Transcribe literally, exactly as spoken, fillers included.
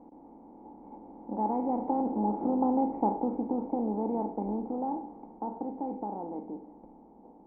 Garai hartan musulmanek sartu zituzten Iberiar penintsulan, Afrika iparraldetik.